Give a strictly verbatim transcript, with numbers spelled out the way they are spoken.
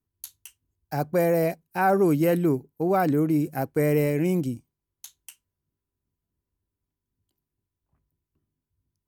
Àpẹẹrẹ arrow yellow ó wà lórí àpẹẹrẹ ríǹgì.